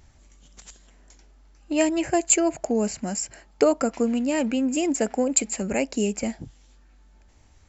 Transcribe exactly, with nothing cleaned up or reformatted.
я не хочу в космос то как у меня бензин закончится в ракете